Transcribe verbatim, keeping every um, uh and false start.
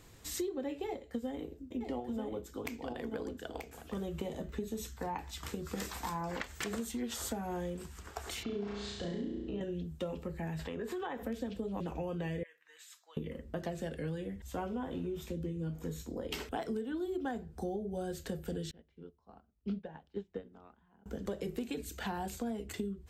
see what I get, because I, I don't know what's going on. I really don't. I'm gonna get a piece of scratch paper out. This is your sign to study and don't procrastinate. This is my first time pulling on an all-nighter this school year, like I said earlier, so I'm not used to being up this late. But literally my goal was to finish at two o'clock. That just did not happen. But if it gets past like two